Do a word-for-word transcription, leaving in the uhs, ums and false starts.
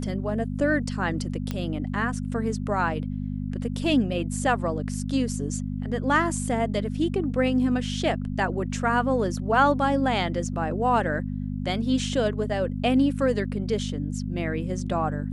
and went a third time to the king and asked for his bride. But the king made several excuses, and at last said that if he could bring him a ship that would travel as well by land as by water, then he should, without any further conditions, marry his daughter.